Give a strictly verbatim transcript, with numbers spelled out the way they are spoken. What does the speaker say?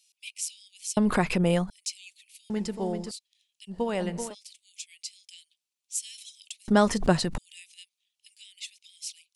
Mix all with some cracker meal until you can form into balls, then boil in salted water until done. Serve hot with melted butter poured over them and garnish with parsley.